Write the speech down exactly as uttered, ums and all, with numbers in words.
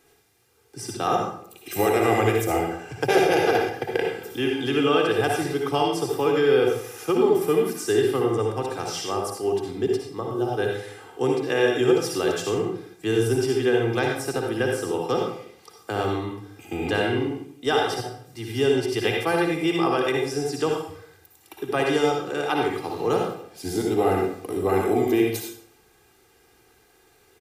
Bist du da? Ich wollte einfach mal nichts sagen. liebe, liebe Leute, herzlich willkommen zur Folge fünfundfünfzig von unserem Podcast Schwarzbrot mit Marmelade. Und äh, ihr hört es vielleicht schon, wir sind hier wieder im gleichen Setup wie letzte Woche. Ähm, hm. Denn, ja, ich habe die Viren nicht direkt weitergegeben, aber irgendwie sind sie doch bei dir äh, angekommen, oder? Sie sind über, ein, über einen Umweg